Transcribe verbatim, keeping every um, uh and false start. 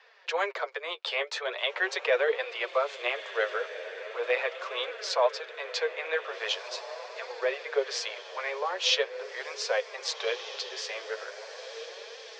Join Company came to an anchor together in the above-named river, where they had cleaned, salted, and took in their provisions, and were ready to go to sea, when a large ship appeared in sight and stood into the same river.